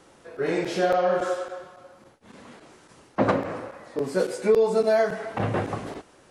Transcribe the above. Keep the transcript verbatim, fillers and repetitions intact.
rain showers. So set stools in there.